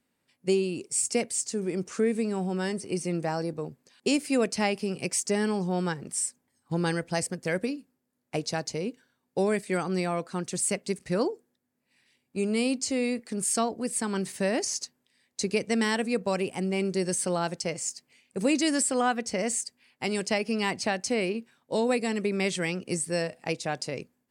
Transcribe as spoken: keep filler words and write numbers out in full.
The steps to improving your hormones is invaluable. If you are taking external hormones, hormone replacement therapy, H R T, or if you're on the oral contraceptive pill, you need to consult with someone first to get them out of your body and then do the saliva test. If we do the saliva test and you're taking H R T, all we're going to be measuring is the H R T.